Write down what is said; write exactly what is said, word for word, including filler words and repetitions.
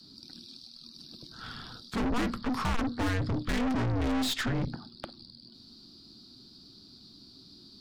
The lake occurred by the bank on Main Street.